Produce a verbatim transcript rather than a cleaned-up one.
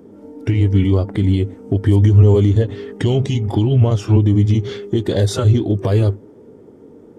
तो ये वीडियो आपके लिए उपयोगी होने वाली है, क्योंकि गुरु माँ सूर्य देवी जी एक ऐसा ही उपाय